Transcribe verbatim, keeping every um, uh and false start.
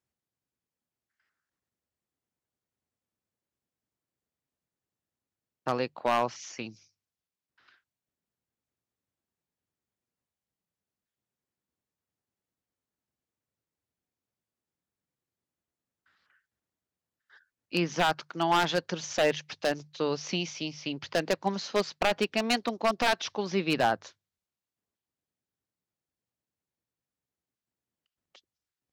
Tal e qual, sim. Exato, que não haja terceiros, portanto, sim, sim, sim. Portanto, é como se fosse praticamente um contrato de exclusividade.